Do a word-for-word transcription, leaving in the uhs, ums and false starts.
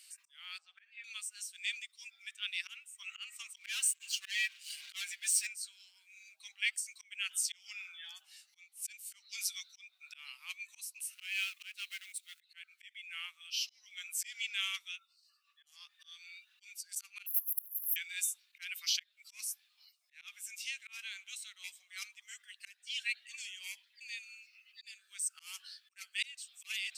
Ja, also wenn irgendwas ist, wir nehmen die Kunden mit an die Hand, von Anfang vom ersten Trade quasi bis hin zu um, komplexen Kombinationen, ja, und sind für unsere Kunden da, haben kostenfreie Weiterbildungsmöglichkeiten, Webinare, Schulungen, Seminare, ja, ähm, und ich sag mal, ist keine versteckten Kosten. Ja, wir sind hier gerade in Düsseldorf und wir haben die Möglichkeit, direkt in New York, in den, in den U S A oder weltweit